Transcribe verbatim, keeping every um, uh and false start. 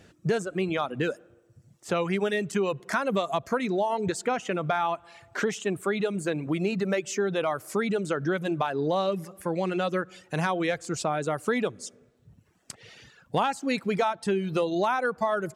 doesn't mean you ought to do it. So he went into a kind of a, a pretty long discussion about Christian freedoms, and we need to make sure that our freedoms are driven by love for one another and how we exercise our freedoms. Last week we got to the latter part of